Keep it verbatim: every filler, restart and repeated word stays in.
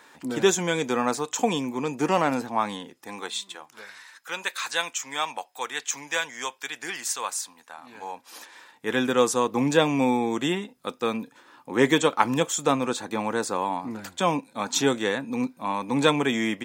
네. 기대 수명이 늘어나서 총 인구는 늘어나는 상황이 된 것이죠. 네. 그런데 가장 중요한 먹거리에 중대한 위협들이 늘 있어 왔습니다. 예. 뭐 예를 들어서 농작물이 어떤 외교적 압력 수단으로 작용을 해서 네. 특정 어, 지역에 농, 어, 농작물의 유입이